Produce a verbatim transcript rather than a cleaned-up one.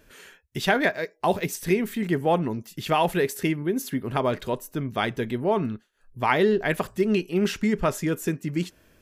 Ich habe ja auch extrem viel gewonnen und ich war auf einer extremen Winstreak und habe halt trotzdem weiter gewonnen, weil einfach Dinge im Spiel passiert sind, die wichtig